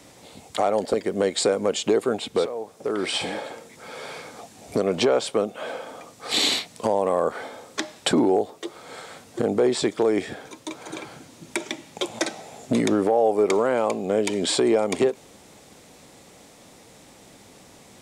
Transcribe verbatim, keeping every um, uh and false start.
I don't think it makes that much difference, but so there's an adjustment on our tool, and basically you revolve it around, and as you can see, I'm hit